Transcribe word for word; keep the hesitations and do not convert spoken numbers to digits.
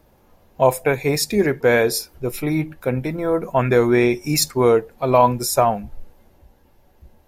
After hasty repairs, the fleet continued on their way eastward along the Sound.